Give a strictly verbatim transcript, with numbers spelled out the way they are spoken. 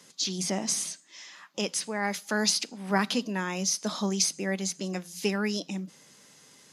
Jesus. It's where I first recognized the Holy Spirit as being a very important